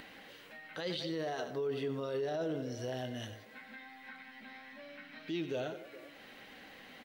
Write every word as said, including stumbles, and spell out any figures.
Kaç lira borcum var yavrum sana? Bir daha.